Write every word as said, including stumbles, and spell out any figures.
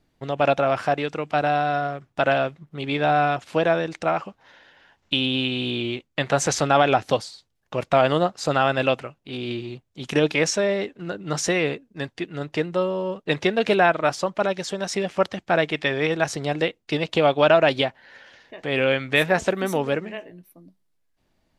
uno para trabajar y otro para, para mi vida fuera del trabajo. Y entonces sonaban las dos. Cortaba en uno, sonaba en el otro. Y, y creo que ese, no, no sé, no, enti- no entiendo. Entiendo que la razón para que suene así de fuerte es para que te dé la señal de tienes que evacuar ahora ya. Claro. Pero en vez de Sí, hacerme hizo moverme, vibrar en el fondo.